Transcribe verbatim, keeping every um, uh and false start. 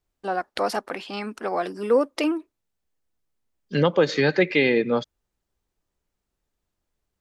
la lactosa, por ejemplo, o al gluten. No, pues fíjate que no